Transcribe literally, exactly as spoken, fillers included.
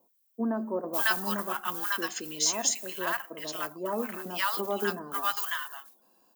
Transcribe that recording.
Una corba amb una definició similar és la corba radial d'una corba donada.